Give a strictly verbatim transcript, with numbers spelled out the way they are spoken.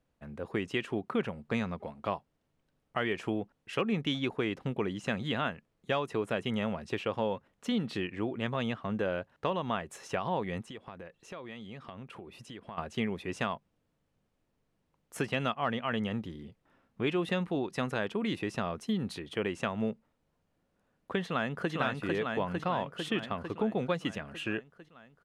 的会接触各种各样的广告。二月初，首领地议会通过了一项议案，要求在今年晚些时候禁止如联邦银行的 Dolomites 小澳元计划的校园银行储蓄计划进入学校。此前呢，二零二零年底，维州宣布将在州立学校禁止这类项目。昆士兰科技大学广告、市场和公共关系讲师